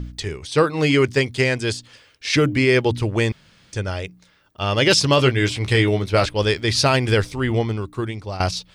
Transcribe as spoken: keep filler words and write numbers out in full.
too. Certainly you would think Kansas should be able to win tonight. Um, I guess some other news from K U women's basketball. They, they signed their three-woman recruiting class